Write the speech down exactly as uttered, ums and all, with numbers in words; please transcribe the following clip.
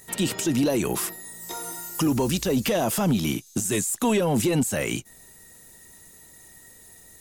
wszystkich przywilejów. Klubowicze IKEA Family zyskują więcej.